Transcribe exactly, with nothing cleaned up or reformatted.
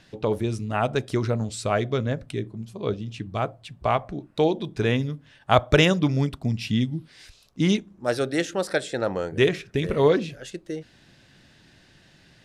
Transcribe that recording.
Talvez nada que eu já não saiba, né? Porque, como você falou, a gente bate papo todo o treino, aprendo muito contigo. E... Mas eu deixo umas cartinhas na manga. Deixa? Tem é, para hoje? Acho que tem.